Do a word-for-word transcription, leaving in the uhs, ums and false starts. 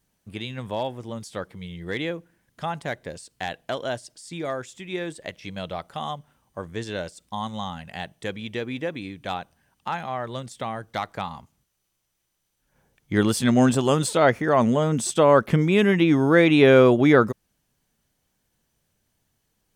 Getting involved with Lone Star Community Radio, contact us at l s c r studios at gmail dot com or visit us online at w w w dot i r lone star dot com. You're listening to Mornings at Lone Star here on Lone Star Community Radio. We are